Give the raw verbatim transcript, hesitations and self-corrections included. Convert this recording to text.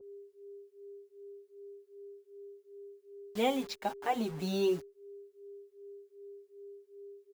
Лялечка Алибей.